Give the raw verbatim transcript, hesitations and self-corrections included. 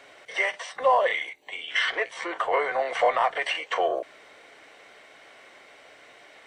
Jetzt neu, die Schnitzelkrönung von Appetito.